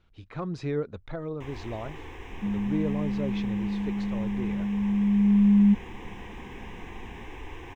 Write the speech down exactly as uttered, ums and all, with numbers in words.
He comes here at the peril of his life and the realisation of his fixed idea.